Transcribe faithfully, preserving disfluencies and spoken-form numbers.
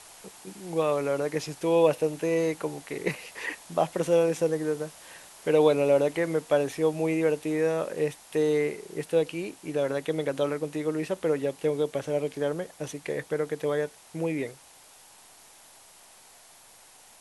Wow, la verdad que sí estuvo bastante como que más personal esa anécdota. Pero bueno, la verdad que me pareció muy divertido este, esto de aquí y la verdad que me encantó hablar contigo, Luisa, pero ya tengo que pasar a retirarme, así que espero que te vaya muy bien.